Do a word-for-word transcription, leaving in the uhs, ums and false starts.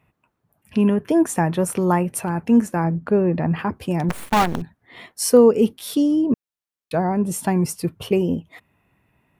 You know, things are just lighter, things that are good and happy and fun. So a key around this time is to play.